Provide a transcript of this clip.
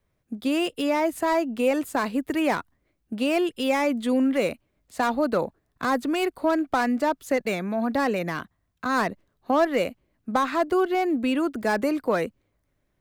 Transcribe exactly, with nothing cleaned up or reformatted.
ᱜᱮᱼᱮᱭᱟᱭ ᱥᱟᱭ ᱜᱮᱞ ᱥᱟᱹᱦᱤᱛ ᱨᱮᱭᱟᱜ ᱜᱮᱞ ᱮᱭᱟᱭ ᱡᱩᱱ ᱨᱮ ᱥᱟᱦᱚ ᱫᱚ ᱟᱡᱢᱮᱨ ᱠᱷᱚᱱ ᱯᱟᱧᱡᱟᱵᱽ ᱥᱮᱫ ᱮ ᱢᱚᱦᱰᱟ ᱞᱮᱱᱟ ᱟᱨ ᱦᱚᱨ ᱨᱮ ᱵᱟᱦᱟᱫᱩᱨ ᱨᱮᱱ ᱵᱤᱨᱩᱫᱷ ᱜᱟᱫᱮᱞ ᱠᱚᱭ